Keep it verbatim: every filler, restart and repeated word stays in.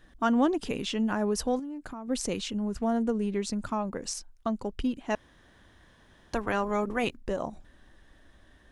On one occasion, I was holding a conversation with one of the leaders in Congress, Uncle Pete He- the railroad rate bill.